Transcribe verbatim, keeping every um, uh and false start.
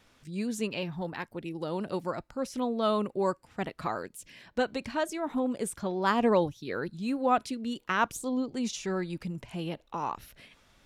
using a home equity loan over a personal loan or credit cards. But because your home is collateral here, you want to be absolutely sure you can pay it off.